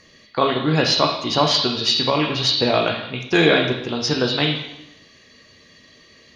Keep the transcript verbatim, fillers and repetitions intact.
algab ühes taktis astumisest juba algusest peale ning tööandjatel on selles mäng